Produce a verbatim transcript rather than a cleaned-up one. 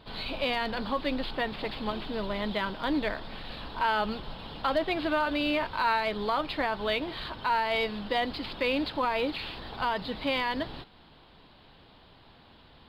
and I'm hoping to spend six months in the land down under. Um, other things about me, I love traveling. I've been to Spain twice, uh, Japan,